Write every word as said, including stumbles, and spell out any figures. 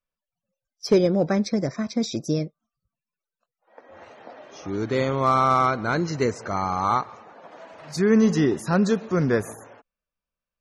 确认末班车的发车时间。終電は何時ですか？じゅうにじさんじゅっぷんです。